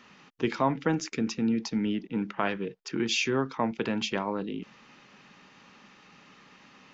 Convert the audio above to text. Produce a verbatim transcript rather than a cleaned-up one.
The conference continued to meet in private to assure confidentiality.